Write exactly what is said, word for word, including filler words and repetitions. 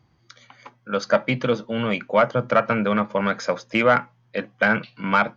Los capítulos uno y cuatro tratan de una forma exhaustiva el Plan Marshall.